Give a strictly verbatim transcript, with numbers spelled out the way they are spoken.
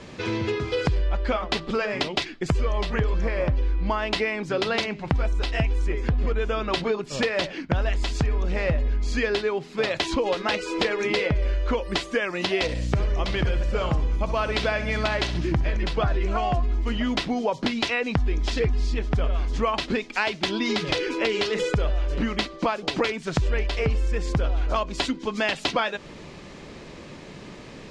I can't complain, it's all real here. Mind games are lame, Professor Exit, put it on a wheelchair. Now let's chill here, see a little fair tour, nice stereo, caught me staring, yeah. I'm in a zone, my body banging like anybody home. For you, boo, I'll be anything, shape shifter, draft pick, Ivy League, A-lister, beauty, body, brains, a straight A-sister. I'll be Superman, Spider.